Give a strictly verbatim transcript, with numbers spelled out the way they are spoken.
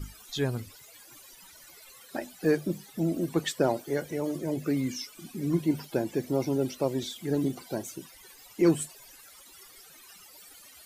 género. Bem, o, o, o Paquistão é, é, um, é um país muito importante, é que nós não damos talvez grande importância. É o